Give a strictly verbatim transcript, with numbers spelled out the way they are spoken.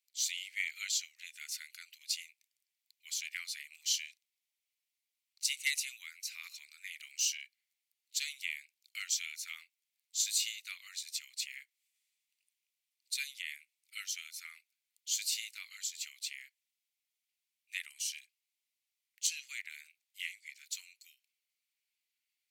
十一月二十五日的参刊读经，我是廖贼牧师。今天经文查考的内容是箴言二十二章十七到二十九节。箴言二十二章十七到二十九节，内容是智慧人言语的忠固。